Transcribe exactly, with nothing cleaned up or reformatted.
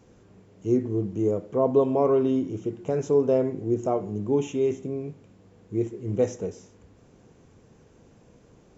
it would be a problem morally if it cancelled them without negotiating with investors